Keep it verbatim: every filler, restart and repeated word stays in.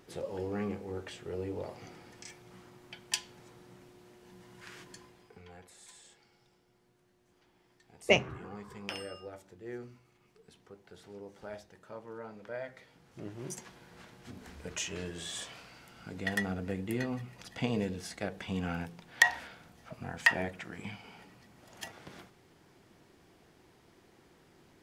It's an O-ring, it works really well. And that's, that's the only thing we have left to do is put this little plastic cover on the back, mm-hmm. which is, again, not a big deal. It's painted, it's got paint on it from our factory.